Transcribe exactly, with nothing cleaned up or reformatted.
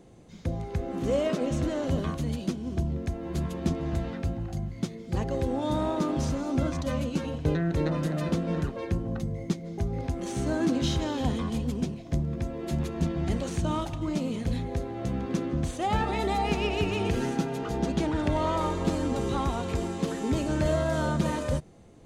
There is nothing like a warm summer's day. The sun is shining and a soft wind serenades. We can walk in the park, make love at the